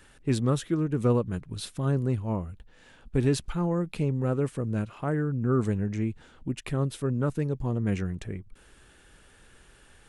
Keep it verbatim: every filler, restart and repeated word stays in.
His muscular development was finely hard, but his power came rather from that higher nerve energy which counts for nothing upon a measuring tape.